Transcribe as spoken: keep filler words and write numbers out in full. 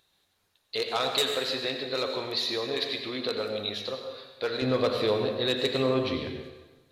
È anche il presidente della commissione istituita dal Ministro per l'innovazione e le tecnologie.